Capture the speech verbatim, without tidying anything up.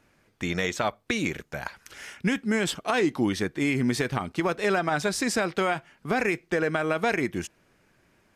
ei saa piirtää. Nyt myös aikuiset ihmiset hankkivat elämäänsä sisältöä värittelemällä väritys.